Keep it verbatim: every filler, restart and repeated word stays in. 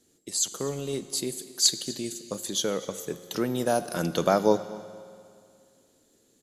is currently Chief Executive Officer of the Trinidad and Tobago